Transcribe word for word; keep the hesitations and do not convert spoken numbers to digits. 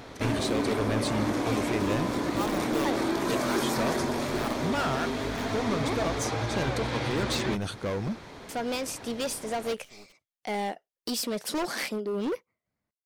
ingesteld hebben mensen die het ondervinden. Ondanks dat. Maar, ondanks dat, zijn er toch wat reacties binnengekomen. Van mensen die wisten dat ik uh, iets met vloggen ging doen.